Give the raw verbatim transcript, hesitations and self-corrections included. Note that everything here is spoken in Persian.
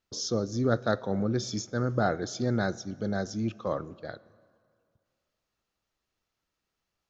سازی و تکامل سیستم بررسی نظیر به نظیر کار می‌کردیم.